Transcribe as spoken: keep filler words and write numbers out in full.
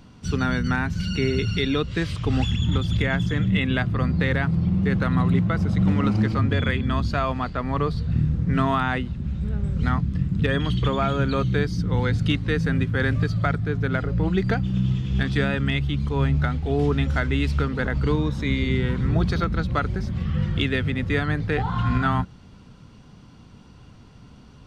Una vez más, que elotes como los que hacen en la frontera de Tamaulipas, así como los que son de Reynosa o Matamoros, no hay, ¿no? Ya hemos probado elotes o esquites en diferentes partes de la República, en Ciudad de México, en Cancún, en Jalisco, en Veracruz y en muchas otras partes, y definitivamente no.